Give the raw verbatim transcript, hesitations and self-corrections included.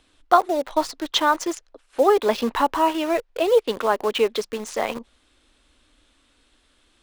but more possible chances, avoid letting Papa hear anything like what you have just been saying.